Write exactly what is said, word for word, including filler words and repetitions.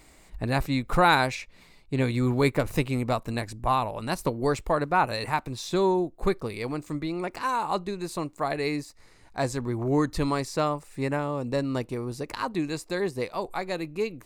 And after you crash, you know, you would wake up thinking about the next bottle. And that's the worst part about it. It happened so quickly. It went from being like, ah, I'll do this on Fridays as a reward to myself, you know, and then like it was like, I'll do this Thursday. Oh, I got a gig